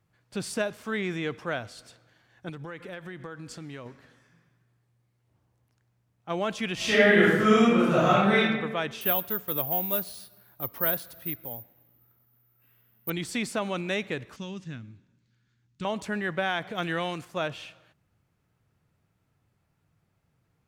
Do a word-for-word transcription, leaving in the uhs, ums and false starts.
to set free the oppressed, and to break every burdensome yoke. I want you to share your food with the hungry, to provide shelter for the homeless, oppressed people. When you see someone naked, clothe him. Don't turn your back on your own flesh